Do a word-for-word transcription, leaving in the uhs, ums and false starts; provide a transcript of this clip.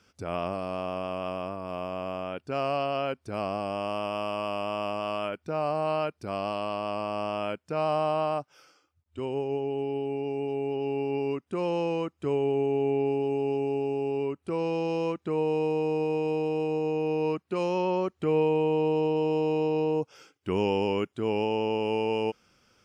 Da, da, da, da, da, da, do, do, do, do, do, do, do, do, do.